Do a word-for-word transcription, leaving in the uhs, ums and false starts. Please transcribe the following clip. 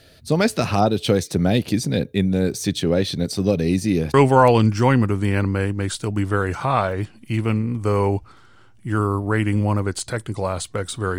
It's almost the harder choice to make, isn't it? In the situation, it's a lot easier. Overall enjoyment of the anime may still be very high, even though you're rating one of its technical aspects very